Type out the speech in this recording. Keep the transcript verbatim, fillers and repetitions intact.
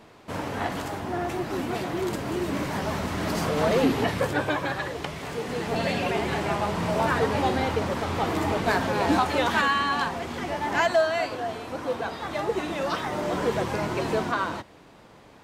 สวยพ่อแม่เป็นคนซัพพอร์ตโอกาสขอบคุณค่ะได้เลยก็คือแบบยังไม่ถึงหิวอ่ะก็คือแบบเก็บเสื้อผ้า